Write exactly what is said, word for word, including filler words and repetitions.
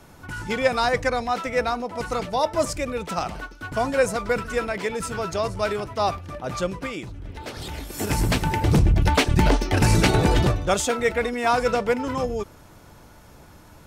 ಹಿರಿಯ ನಾಯಕರ ಮಾತಿಗೆ ನಾಮಪತ್ರ ವಾಪಸ್ಗೆ ನಿರ್ಧಾರ. ಕಾಂಗ್ರೆಸ್ ಅಭ್ಯರ್ಥಿಯನ್ನ ಗೆಲ್ಲಿಸುವ ಜವಾಬ್ದಾರಿ ಹೊತ್ತ ಜಂಪೀರ್. ದರ್ಶನ್ಗೆ ಕಡಿಮೆಯಾಗದ ಬೆನ್ನು ನೋವು.